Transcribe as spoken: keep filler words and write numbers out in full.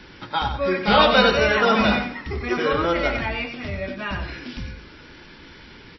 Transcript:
Ah, no, pero se le nota. Pero se le nota.